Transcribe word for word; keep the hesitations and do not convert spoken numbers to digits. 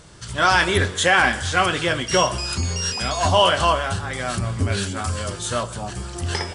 You know, I need a challenge, something to get me going. You know, oh, hold it, hold it. I got another message on the other cell phone.